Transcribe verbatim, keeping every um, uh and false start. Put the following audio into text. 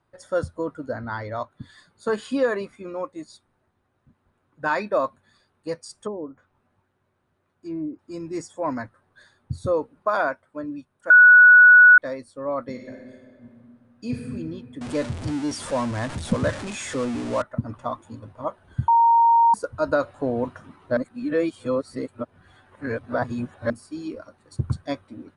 Let's first go to the I D O C. So here, if you notice, the I D O C gets stored in, in this format. So, but when we try data, it's raw data. If we need to get in this format, so let me show you what I'm talking about. This other code that here shows value. You can see, I'll just activate